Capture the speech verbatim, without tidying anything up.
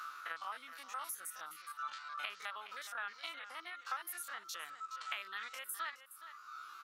The volume control system. A double wishbone independent front suspension. A limited slip.